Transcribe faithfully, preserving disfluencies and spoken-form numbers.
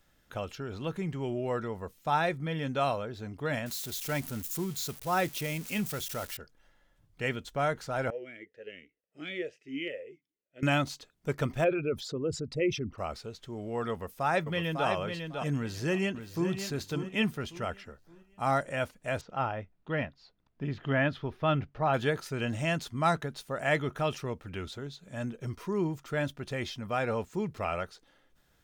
Culture is looking to award over five million dollars in grants to strengthen food supply chain infrastructure. David Sparks, Idaho Ag Today. I S T A announced the competitive solicitation process to award over five million dollars in Resilient, Resilient Food System Food Infrastructure, R F S I, grants. These grants will fund projects that enhance markets for agricultural producers and improve transportation of Idaho food products